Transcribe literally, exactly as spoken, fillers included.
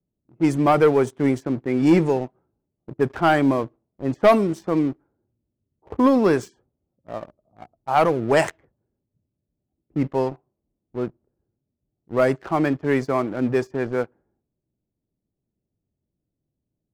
his mother was doing something evil at the time of, and some some clueless, uh, out of whack people would write commentaries on, on this as a